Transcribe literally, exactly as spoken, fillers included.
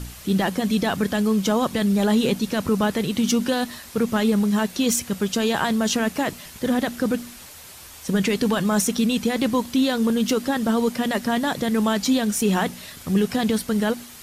Tindakan tidak bertanggungjawab dan menyalahi etika perubatan itu juga berupaya menghakis kepercayaan masyarakat terhadap keber... Sementara itu, buat masa kini tiada bukti yang menunjukkan bahawa kanak-kanak dan remaja yang sihat memerlukan dos penggal